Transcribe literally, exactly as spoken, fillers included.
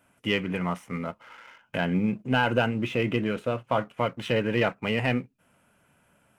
diyebilirim aslında. Yani nereden bir şey geliyorsa farklı farklı şeyleri yapmayı hem